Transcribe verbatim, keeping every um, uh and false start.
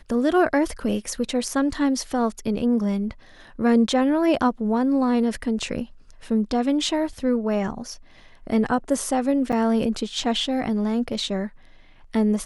The little earthquakes, which are sometimes felt in England, run generally up one line of country, from Devonshire through Wales, and up the Severn Valley into Cheshire and Lancashire, and the